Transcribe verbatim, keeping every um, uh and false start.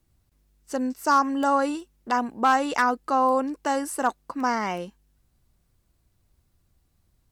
សន្សំលុយដើម្បីឲ្យកូនទៅស្រុកខ្មែរ